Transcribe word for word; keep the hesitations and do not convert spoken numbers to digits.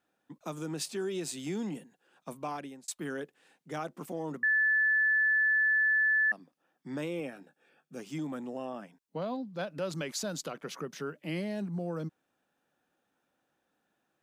of the mysterious union of body and spirit, God performed man, the human line. Well, that does make sense, Doctor Scripture, and more